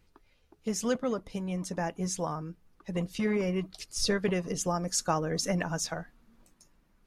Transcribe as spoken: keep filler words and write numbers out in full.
His liberal opinions about Islam have infuriated conservative Islamic scholars and Azhar.